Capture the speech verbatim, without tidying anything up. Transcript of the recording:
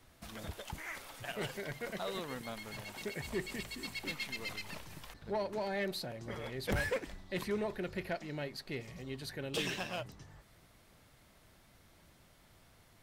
I will remember that. What, what I am saying with it is, right, if you're not going to pick up your mate's gear and you're just going to leave it